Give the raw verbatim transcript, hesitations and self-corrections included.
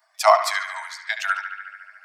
talked to who was injured?